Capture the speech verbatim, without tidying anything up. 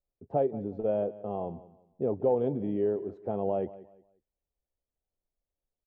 the Titans is that, um, you know, going into the year, it was kind of like,